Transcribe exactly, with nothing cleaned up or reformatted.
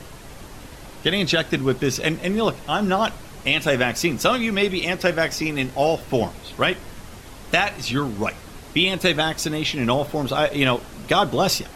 Getting injected with this, and, and look, I'm not anti-vaccine. Some of you may be anti-vaccine in all forms, right? That is your right. Be anti-vaccination in all forms. I, you know, God bless you.